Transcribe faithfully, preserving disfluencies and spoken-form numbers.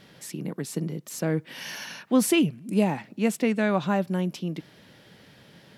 seen it rescinded. So we'll see. Yeah. Yesterday, though, a high of nineteen degrees.